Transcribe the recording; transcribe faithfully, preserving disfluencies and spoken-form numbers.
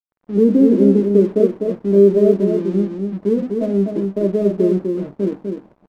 leading indicators of labor deep and further growth.